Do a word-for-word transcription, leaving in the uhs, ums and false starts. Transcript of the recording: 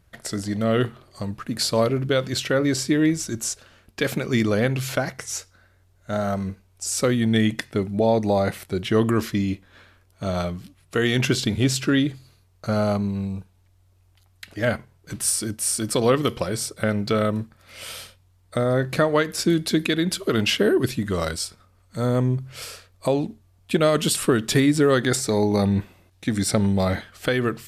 As you know, I'm pretty excited about the Australia series. It's definitely land facts. Um, so unique, the wildlife, the geography, uh, very interesting history. Um, yeah, it's it's it's all over the place, and um, uh, can't wait to to get into it and share it with you guys. Um, I'll, you know, just for a teaser, I guess I'll um, give you some of my favourite